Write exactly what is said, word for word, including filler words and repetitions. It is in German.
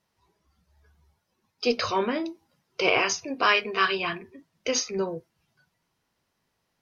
Die Trommeln der ersten beiden Varianten des No.